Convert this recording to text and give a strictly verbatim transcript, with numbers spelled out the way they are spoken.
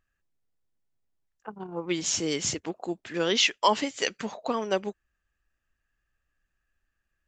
Ah oui, c'est c'est beaucoup plus riche. En fait, pourquoi on a beaucoup